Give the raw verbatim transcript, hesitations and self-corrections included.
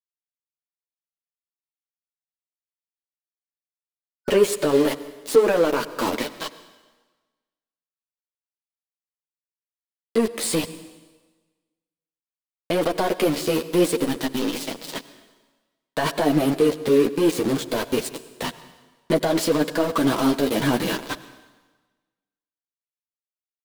Ristolle, suurella rakkaudella. Yksi. Eeva tarkensi viisikymmentäviisensä. Tähtäimeen piirtyi viisi mustaa pistettä. Ne tanssivat kaukana aaltojen harjalla.